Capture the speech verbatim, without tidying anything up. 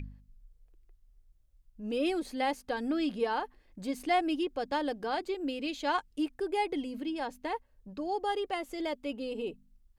में उसलै सटन्न होई गेआ जिसलै मिगी पता लग्गा जे मेरे शा इक गै डलीवरी आस्तै दो बारी पैसे लैते गे हे!